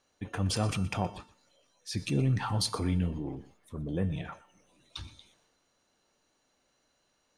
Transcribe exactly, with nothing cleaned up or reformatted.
It comes out on top, securing House Corrino rule for millennia.